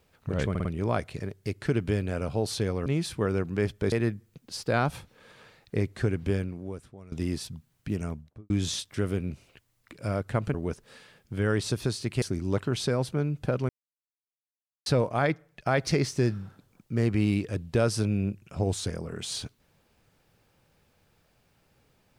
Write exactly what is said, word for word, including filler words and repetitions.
which right. one you like. And it could have been at a wholesaler where they're based staff. It could have been with one of these, you know, booze-driven uh, company with very sophisticated liquor salesmen peddling. So I I tasted maybe a dozen wholesalers.